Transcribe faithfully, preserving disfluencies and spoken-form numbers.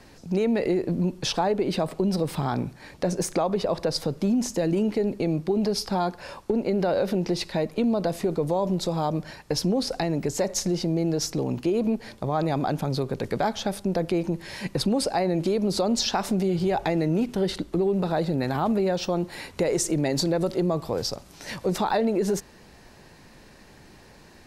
Nehme, schreibe ich auf unsere Fahnen. Das ist, glaube ich, auch das Verdienst der Linken im Bundestag und in der Öffentlichkeit, immer dafür geworben zu haben, es muss einen gesetzlichen Mindestlohn geben. Da waren ja am Anfang sogar die Gewerkschaften dagegen. Es muss einen geben, sonst schaffen wir hier einen Niedriglohnbereich, und den haben wir ja schon, der ist immens und der wird immer größer. Und vor allen Dingen ist es